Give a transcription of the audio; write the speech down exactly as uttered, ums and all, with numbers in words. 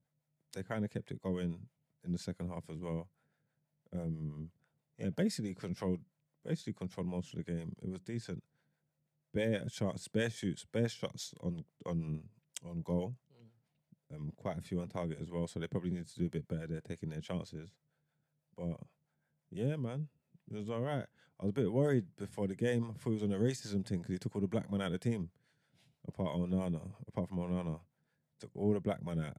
they kind of kept it going in the second half as well. Um, yeah, basically controlled, basically controlled most of the game. It was decent. Bare shots, bare shoots, bare shots on on on goal. Mm. Um, quite a few on target as well. So they probably need to do a bit better. They're taking their chances, but yeah, man, it was all right. I was a bit worried before the game. I thought it was on a racism thing because he took all the black men out of the team, apart from Onana, apart from Onana. Took all the black man out.